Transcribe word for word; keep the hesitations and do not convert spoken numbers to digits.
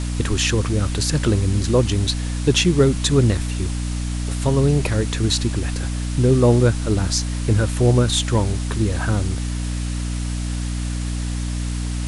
It was shortly after settling in these lodgings that she wrote to a nephew the following characteristic letter, no longer, alas, in her former strong, clear hand.